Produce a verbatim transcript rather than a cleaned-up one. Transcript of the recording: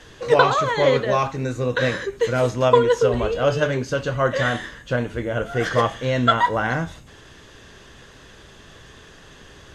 claustrophobic, locked in this little thing, but I was loving it so much. I was having such a hard time trying to figure out how to fake cough and not laugh.